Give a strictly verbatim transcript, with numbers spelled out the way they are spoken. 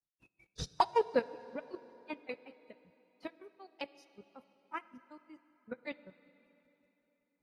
Also, wrote and directed several episodes of Matt Zoe's Murder.